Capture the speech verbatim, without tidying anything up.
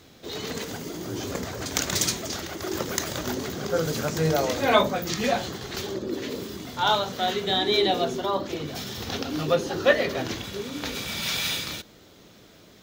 هغه خالي دانې له بس راوخېده نو بس ښه دی که